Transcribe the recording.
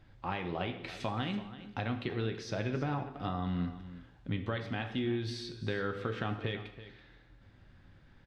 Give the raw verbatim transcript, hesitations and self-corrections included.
I like fine. I don't get really excited about. Um, I mean, Bryce Matthews, their first round pick,